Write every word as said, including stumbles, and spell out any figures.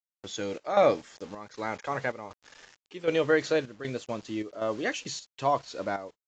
episode of the Bronx Lounge. Connor Cavanaugh, Keith O'Neill, very excited to bring this one to you. Uh, we actually talked about